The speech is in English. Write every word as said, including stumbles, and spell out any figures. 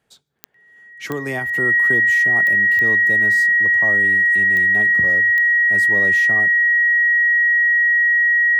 Shortly after, Cribbs shot and killed Dennis Lipari in a nightclub, as well as shot